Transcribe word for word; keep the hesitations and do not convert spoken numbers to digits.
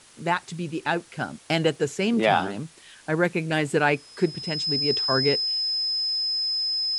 that to be the outcome. And at the same yeah. time, I recognize that I could potentially be a target